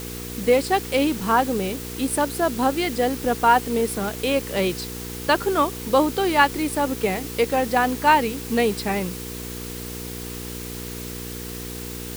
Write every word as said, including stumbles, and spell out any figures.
देशक एहि भागमे ई सबसँ भव्य जलप्रपातमे सँ एक अछि, तखनो बहुतो यात्रीसभकेँ एकर जानकारी नहि छनि।